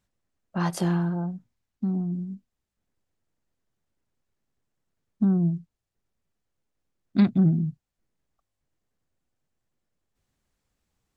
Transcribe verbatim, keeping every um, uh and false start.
맞아. 음, 음, 음, 음.